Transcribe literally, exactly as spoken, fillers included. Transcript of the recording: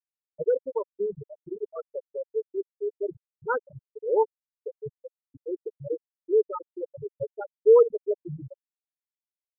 अगर तुम अपनी नौकरी और कर्तव्य को छोड़कर भागना चाहते हो तो तुम्हारे काम के अनुभव का कोई मतलब नहीं है।